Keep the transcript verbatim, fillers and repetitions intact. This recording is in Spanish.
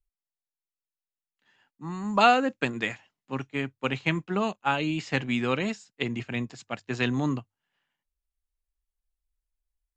Mm, va a depender, porque, por ejemplo, hay servidores en diferentes partes del mundo.